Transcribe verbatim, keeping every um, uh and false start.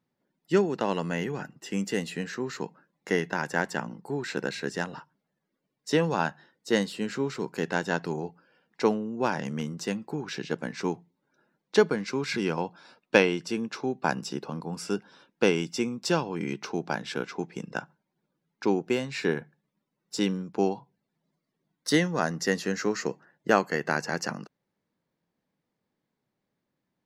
又到了每晚听建勋叔叔给大家讲故事的时间了。今晚建勋叔叔给大家读《中外民间故事》这本书。这本书是由北京出版集团公司北京教育出版社出品的，主编是金波。今晚建勋叔叔要给大家讲的